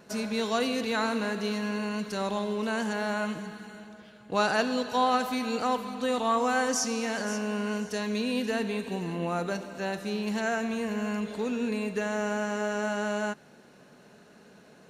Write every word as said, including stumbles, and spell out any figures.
بغير عمد ترونها وألقى في الأرض رواسي أن تميد بكم وبث فيها من كل دابة